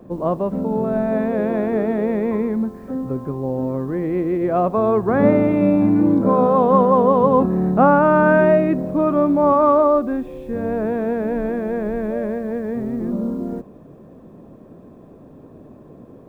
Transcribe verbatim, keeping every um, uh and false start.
of a flame, the glory of a rainbow, I'd put 'em all to shame.